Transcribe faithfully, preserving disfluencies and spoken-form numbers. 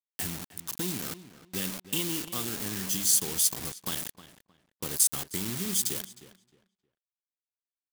and cleaner than any other energy source on the planet, but it's not being used yet.